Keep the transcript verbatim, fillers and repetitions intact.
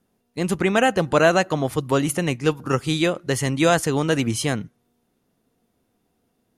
En su primera temporada como futbolista en el club rojillo descendió a Segunda División.